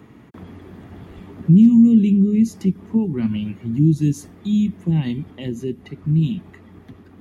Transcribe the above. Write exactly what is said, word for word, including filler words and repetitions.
Neurolinguistic programming uses E-prime as a technique.